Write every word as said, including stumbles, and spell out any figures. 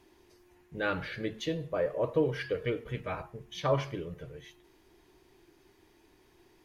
nahm Schmidtchen bei Otto Stöckl privaten Schauspielunterricht.